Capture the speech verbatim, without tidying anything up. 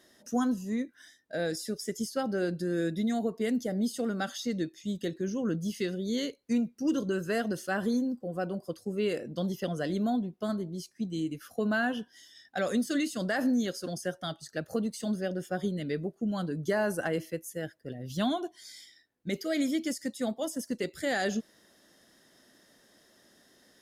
point de vue euh, sur cette histoire de, de, d'Union européenne qui a mis sur le marché depuis quelques jours, le dix février, une poudre de verre de farine qu'on va donc retrouver dans différents aliments, du pain, des biscuits, des, des fromages. Alors, une solution d'avenir selon certains, puisque la production de verre de farine émet beaucoup moins de gaz à effet de serre que la viande. Mais toi, Olivier, qu'est-ce que tu en penses ? Est-ce que tu es prêt à ajouter